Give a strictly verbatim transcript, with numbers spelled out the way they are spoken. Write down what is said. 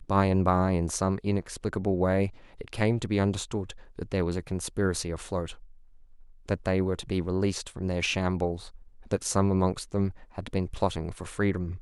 By and by, in some inexplicable way, it came to be understood that there was a conspiracy afloat, that they were to be released from their shambles, that some amongst them had been plotting for freedom.